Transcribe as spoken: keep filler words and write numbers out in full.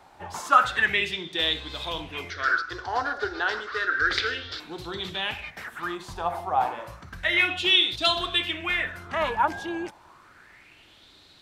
Such an amazing day with the Harlem Globetrotters. In honor of their ninetieth anniversary, we're bringing back Free Stuff Friday. Hey, yo, Cheese, tell them what they can win. Hey, I'm Cheese.